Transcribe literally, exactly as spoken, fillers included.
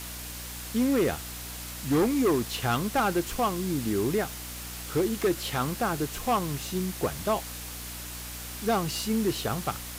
因为啊，拥有强大的创意流量和一个强大的创新管道，让新的想法